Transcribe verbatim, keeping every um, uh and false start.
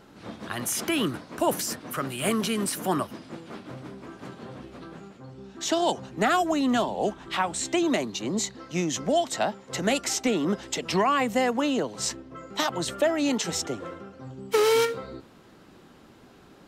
and steam puffs from the engine's funnel. So, now we know how steam engines use water to make steam to drive their wheels. That was very interesting.